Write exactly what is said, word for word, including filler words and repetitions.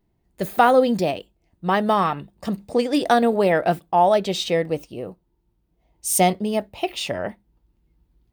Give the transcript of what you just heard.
The following day, my mom, completely unaware of all I just shared with you, sent me a picture